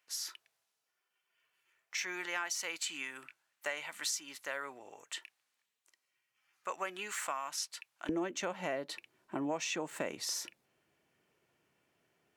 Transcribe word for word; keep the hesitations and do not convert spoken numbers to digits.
Truly I say to you, they have received their reward. But when you fast, anoint your head and wash your face,